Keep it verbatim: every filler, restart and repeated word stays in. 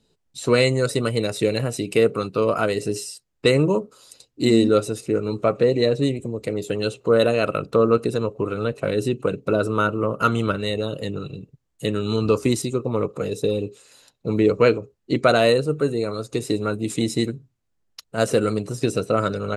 sueños, imaginaciones, así que de pronto a veces tengo y Ujú. los escribo en un papel y eso, y como que mis sueños poder agarrar todo lo que se me ocurre en la cabeza y poder plasmarlo a mi manera en un, en un mundo físico como lo puede ser un videojuego. Y para eso, pues digamos que sí es más difícil hacerlo mientras que estás trabajando en una